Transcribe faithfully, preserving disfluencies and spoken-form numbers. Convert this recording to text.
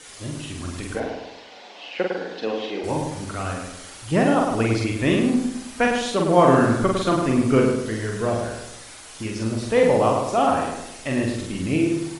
Then she went to bed, shook her till she awoke and cried, "Get up, lazy thing! Fetch some water and cook something good for your brother. He is in the stable outside and is to be made